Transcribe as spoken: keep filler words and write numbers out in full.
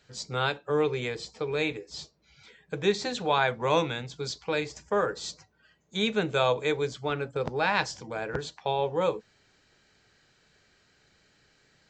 It's not earliest to latest. This is why Romans was placed first, even though it was one of the last letters Paul wrote.